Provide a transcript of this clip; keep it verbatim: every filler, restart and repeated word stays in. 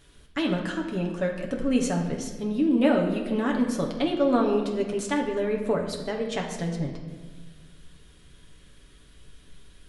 I am a copying clerk at the police office, and you know you cannot insult any belonging to the constabulary force without a chastisement.